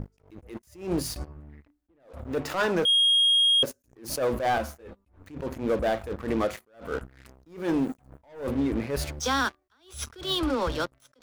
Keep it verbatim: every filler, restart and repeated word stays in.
it seems, you know, the time that is so vast that people can go back there pretty much forever. Even all of mutant history.